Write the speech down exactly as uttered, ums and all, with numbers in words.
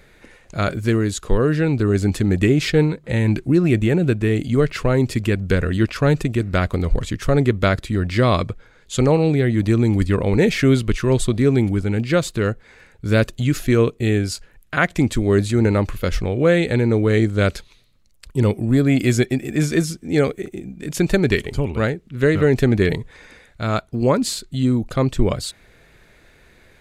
Uh, there is coercion, there is intimidation, and really at the end of the day, you are trying to get better. You're trying to get back on the horse. You're trying to get back to your job. So not only are you dealing with your own issues, but you're also dealing with an adjuster that you feel is acting towards you in an unprofessional way and in a way that, you know, really is, is, is you know, it's intimidating, totally. Right? Very, yeah. very intimidating. Uh, once you come to us,